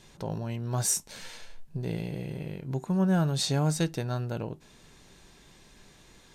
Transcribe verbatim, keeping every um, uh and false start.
と思います。で、僕もね、あの幸せってなんだろう